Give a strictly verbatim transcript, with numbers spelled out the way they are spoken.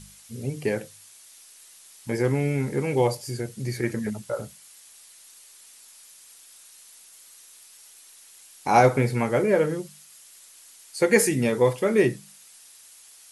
Nem quero. Mas eu não, eu não gosto disso, disso aí também, não, cara. Ah, eu conheço uma galera, viu? Só que assim, é igual eu te falei.